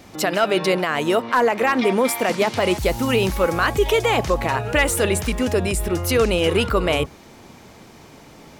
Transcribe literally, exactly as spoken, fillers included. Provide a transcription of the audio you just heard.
diciannove gennaio alla grande mostra di apparecchiature informatiche d'epoca presso l'Istituto di Istruzione Enrico Medici.